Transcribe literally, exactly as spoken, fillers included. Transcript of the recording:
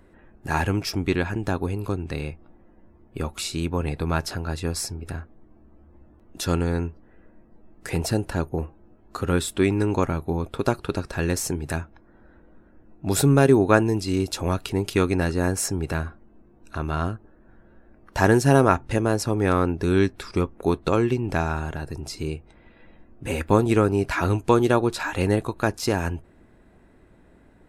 나름 준비를 한다고 한 건데 역시 이번에도 마찬가지였습니다. 저는 괜찮다고 그럴 수도 있는 거라고 토닥토닥 달랬습니다. 무슨 말이 오갔는지 정확히는 기억이 나지 않습니다. 아마 다른 사람 앞에만 서면 늘 두렵고 떨린다 라든지 매번 이러니 다음번이라고 잘 해낼 것 같지 않